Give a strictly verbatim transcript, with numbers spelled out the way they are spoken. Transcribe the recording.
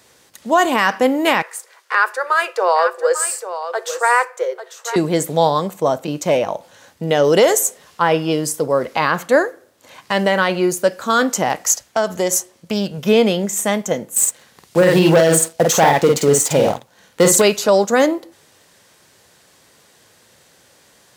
What happened next after my dog after was my dog attracted, was attracted to his long, fluffy tail? Notice I use the word after, and then I use the context of this beginning sentence where he was attracted to his tail. This way, children,